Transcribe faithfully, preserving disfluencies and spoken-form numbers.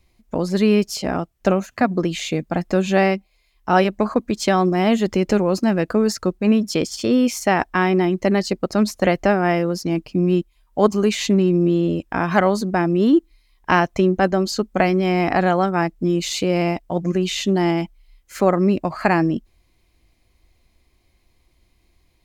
pozrieť troška bližšie, pretože je pochopiteľné, že tieto rôzne vekové skupiny detí sa aj na internete potom stretávajú s nejakými odlišnými hrozbami a tým pádom sú pre ne relevantnejšie odlišné formy ochrany.